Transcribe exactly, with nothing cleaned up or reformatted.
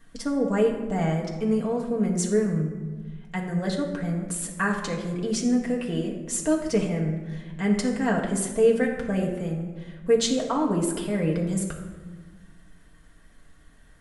little white bed in the old woman's room, and the little prince, after he had eaten the cookie, spoke to him and took out his favorite plaything, which he always carried in his